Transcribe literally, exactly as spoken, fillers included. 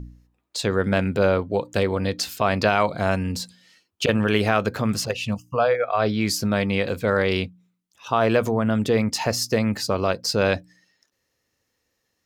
to remember what they wanted to find out and generally how the conversation will flow. I use them only at a very high level when I'm doing testing because I like to